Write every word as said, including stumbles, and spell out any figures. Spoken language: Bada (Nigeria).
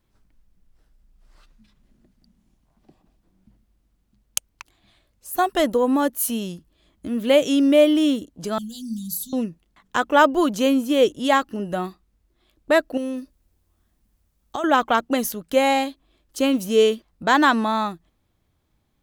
Sampe dromoti mvle imeli jranluan nyosun akluabu jenje iyakundan kpekun oluaklua kpensuke tienvie banama